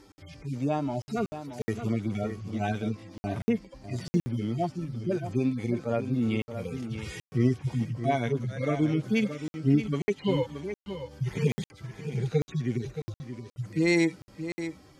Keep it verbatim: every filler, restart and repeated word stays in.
Évidemment, c'est une nouvelle del carabinieri e carabinieri e e